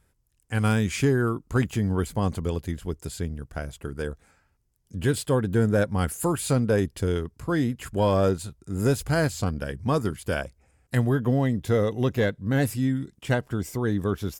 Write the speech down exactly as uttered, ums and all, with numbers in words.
and I share preaching responsibilities with the senior pastor there. Just started doing that. My first Sunday to preach was this past Sunday, Mother's Day. And we're going to look at Matthew chapter three, verses